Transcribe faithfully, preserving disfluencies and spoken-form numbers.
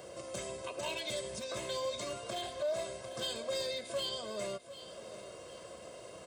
I wanna get to know you better than where you're from.